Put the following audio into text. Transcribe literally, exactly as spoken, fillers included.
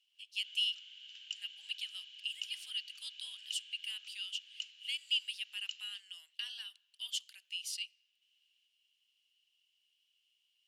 Γιατί, να πούμε και εδώ, είναι διαφορετικό το να σου πει κάποιος δεν είμαι για παραπάνω, αλλά όσο κρατήσει.